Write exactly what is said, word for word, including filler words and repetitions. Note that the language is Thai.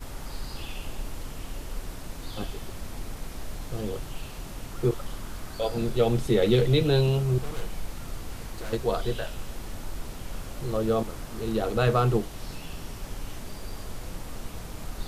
ใช่คือยอมยอมเสียเยอะนิดนึงมันก็แบบใจกว่าที่แต่เรายอมแบบอยากได้บ้านถูก